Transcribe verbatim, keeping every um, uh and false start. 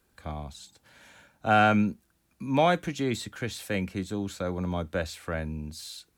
cast. Um, my producer, Chris Fink, who's also one of my best friends,